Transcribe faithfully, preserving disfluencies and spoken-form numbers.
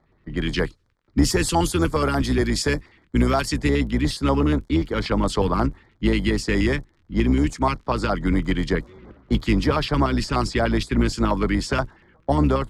girecek. Lise son sınıf öğrencileri ise üniversiteye giriş sınavının ilk aşaması olan Y G S'ye yirmi üç Mart Pazar günü girecek. İkinci aşama lisans yerleştirme sınavları ise on dört